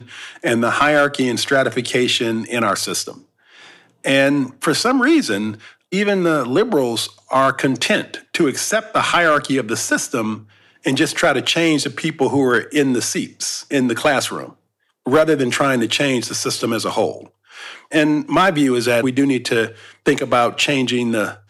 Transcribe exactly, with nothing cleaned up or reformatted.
and the hierarchy and stratification in our system. And for some reason, even the liberals are content to accept the hierarchy of the system and just try to change the people who are in the seats in the classroom, rather than trying to change the system as a whole. And my view is that we do need to think about changing the